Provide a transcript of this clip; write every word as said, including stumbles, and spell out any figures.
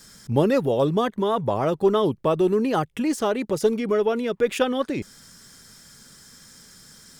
મને વોલમાર્ટમાં બાળકોના ઉત્પાદનોની આટલી સારી પસંદગી મળવાની અપેક્ષા નહોતી.